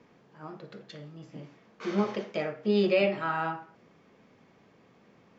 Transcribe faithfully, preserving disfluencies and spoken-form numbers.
I want to do Chinese eh chemotherapy then uh